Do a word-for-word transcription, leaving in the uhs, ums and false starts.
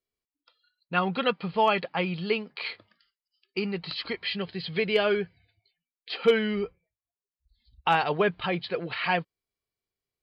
Now I'm going to provide a link in the description of this video to uh, a web page that will have